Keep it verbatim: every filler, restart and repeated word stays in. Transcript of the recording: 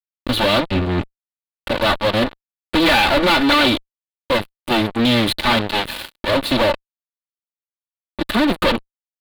as well. Mm-hmm. Got that one in. But yeah, on that night of the news, kind of, obviously got, it kind of got